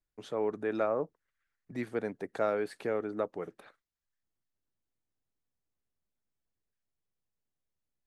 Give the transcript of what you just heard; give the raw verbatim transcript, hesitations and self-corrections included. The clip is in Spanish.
un sabor de helado diferente cada vez que abres la puerta.